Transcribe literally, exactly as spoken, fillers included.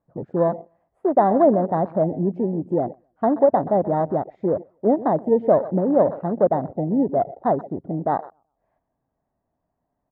此说，四党未能达成一致意见，韩国党代表表示无法接受没有韩国党同意的快速通道。